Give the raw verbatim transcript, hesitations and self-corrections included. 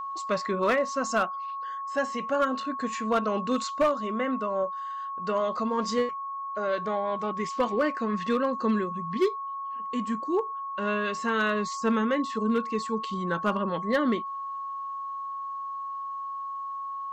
parce que ouais, ça, ça, ça, c'est pas un truc que tu vois dans d'autres sports et même dans, dans, comment dire, euh, dans, dans des sports, ouais, comme violents, comme le rugby. Et du coup, euh, ça, ça m'amène sur une autre question qui n'a pas vraiment de lien, mais